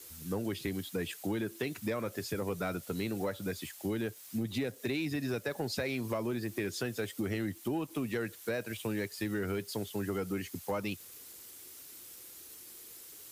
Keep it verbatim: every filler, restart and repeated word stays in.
não gostei muito da escolha. Tank Dell na terceira rodada também, não gosto dessa escolha. No dia três, eles até conseguem valores interessantes. Acho que o Henry Toto, o Jared Patterson e o Xavier Hudson são jogadores que podem